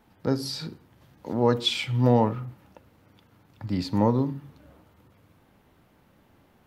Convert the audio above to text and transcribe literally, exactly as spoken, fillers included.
Let's watch more this model.